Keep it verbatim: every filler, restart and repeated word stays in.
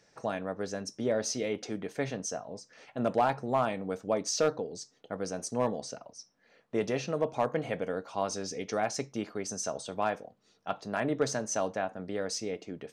line represents B R C A two deficient cells, and the black line with white circles represents normal cells. The addition of a PARP inhibitor causes a drastic decrease in cell survival, up to ninety percent cell death in B R C A two deficient